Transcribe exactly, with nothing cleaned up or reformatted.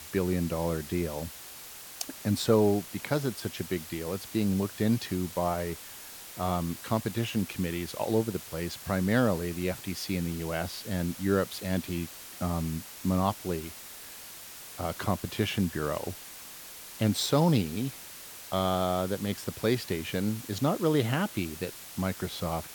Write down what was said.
billion dollars deal. And so because it's such a big deal, it's being looked into by um, competition committees all over the place, primarily the F T C in the U S and Europe's anti-monopoly um, uh, competition bureau. And Sony, uh, that makes the PlayStation, is not really happy that Microsoft